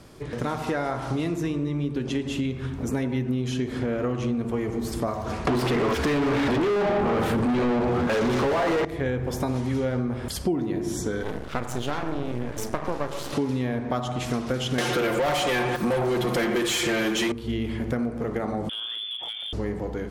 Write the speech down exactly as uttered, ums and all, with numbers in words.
Trafia między innymi do dzieci z najbiedniejszych rodzin województwa łódzkiego. W tym dniu, w dniu Mikołajek, postanowiłem wspólnie z harcerzami spakować wspólnie paczki świąteczne, które właśnie mogły tutaj być dzięki temu programowi wojewody.